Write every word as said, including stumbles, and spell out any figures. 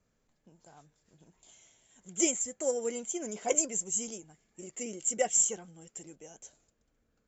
Да. В день Святого Валентина не ходи без вазелина. Или ты, или тебя все равно это любят.